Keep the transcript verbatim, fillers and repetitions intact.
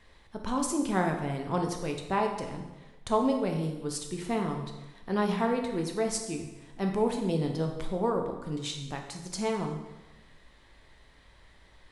A passing caravan on its way to Baghdad told me where he was to be found, and I hurried to his rescue and brought him in a deplorable condition back to the town.